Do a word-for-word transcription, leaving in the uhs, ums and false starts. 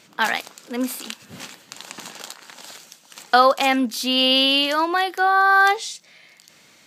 Alright, let me see. O M G, oh my gosh.